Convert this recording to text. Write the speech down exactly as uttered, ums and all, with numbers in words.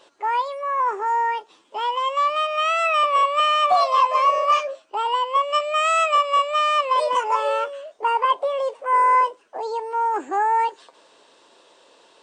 কই মোহর লা লা লা লা লা লা লা লা লা লা লা লা লা লা লা লা লা লা লা বাবা টেলিফোন ওই মোহর